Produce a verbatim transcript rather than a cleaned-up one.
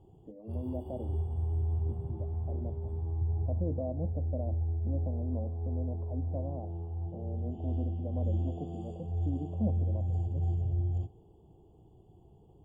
って思い当たる日がありました。例えばもしかしたら皆さんが今お勤めの会社は年功序列がまだ色濃く残っているかもしれませんね。